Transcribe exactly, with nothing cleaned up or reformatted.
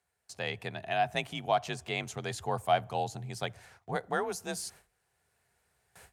mistake. And, and I think he watches games where they score five goals, and he's like, where, where was this